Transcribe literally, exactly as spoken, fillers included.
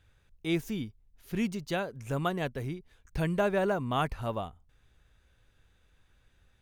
AC, फ्रीजच्या जमान्यातही थंडाव्याला माठ हवा.